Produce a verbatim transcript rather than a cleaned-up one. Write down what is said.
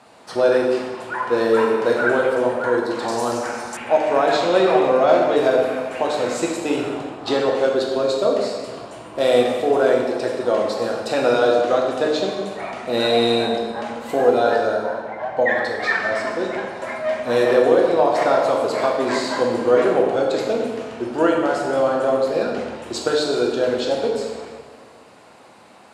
Athletic, they, they can work for long periods of time. Operationally, on the road, we have approximately sixty general purpose police dogs and fourteen detector dogs. Now, ten of those are drug detection and four of those are bomb detection, basically. And their working life starts off as puppies when we breed them or purchase them. We breed most of our own dogs now, especially the German Shepherds.